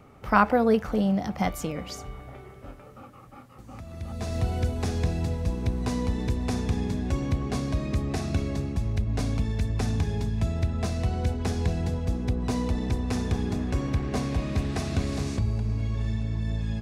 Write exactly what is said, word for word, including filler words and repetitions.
Properly clean a pet's ears.